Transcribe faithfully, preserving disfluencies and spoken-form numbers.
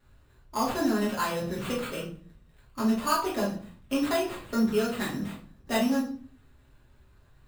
also known as I O three sixty, on the topic of Insights from Geotrends, betting on